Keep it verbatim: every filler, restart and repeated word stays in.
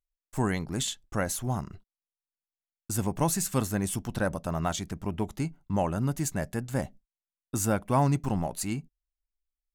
For English, press one. За въпроси, свързани с употребата на нашите продукти, моля, натиснете две. За актуални промоции